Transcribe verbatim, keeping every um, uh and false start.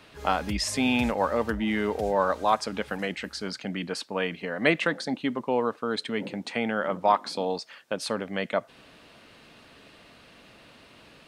Uh, the scene or overview or lots of different matrices can be displayed here. A matrix in Cubicle refers to a container of voxels that sort of make up